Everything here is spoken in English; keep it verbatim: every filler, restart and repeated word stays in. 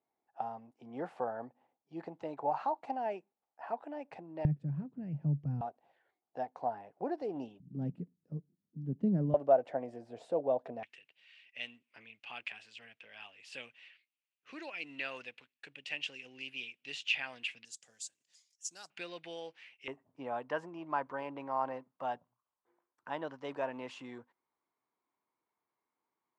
um, in your firm, you can think, well, how can I how can I connect or how can I help out that client? What do they need? Like, the thing I love about attorneys is they're so well connected. And I mean, podcast is right up their alley. So who do I know that p- could potentially alleviate this challenge for this person? It's not billable. It, you know, it doesn't need my branding on it, but I know that they've got an issue